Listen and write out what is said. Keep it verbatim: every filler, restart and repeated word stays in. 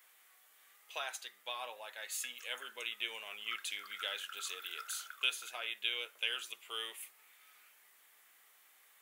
plastic bottle like I see everybody doing on YouTube, you guys are just idiots. This is how you do it. There's the proof.